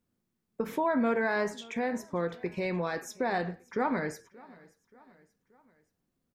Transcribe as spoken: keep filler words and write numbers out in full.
Before motorized transport became widespread, drummers